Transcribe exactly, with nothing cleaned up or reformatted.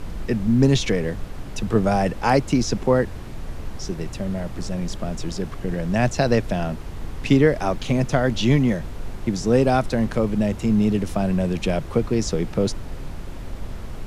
administrator to provide I T support. So they turned to our presenting sponsor, ZipRecruiter, and that's how they found Peter Alcantar Junior He was laid off during COVID nineteen, needed to find another job quickly, so he posted